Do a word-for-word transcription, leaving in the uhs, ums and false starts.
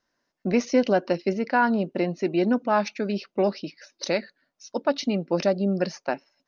Vysvětlete fyzikální princip jednoplášťových plochých střech s opačným pořadím vrstev.